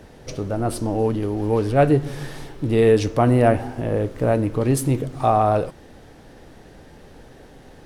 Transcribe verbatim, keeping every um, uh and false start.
Što danas smo ovdje u ovoj zgradi gdje je županija krajnji korisnik, a